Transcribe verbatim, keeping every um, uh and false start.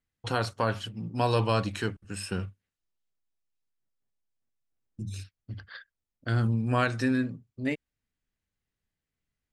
O tarz parça Malabadi Köprüsü. Ee, Mardin'in ne